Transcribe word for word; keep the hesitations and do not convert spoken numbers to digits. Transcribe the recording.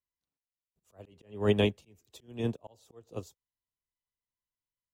Friday, January nineteenth, tune in to all sorts of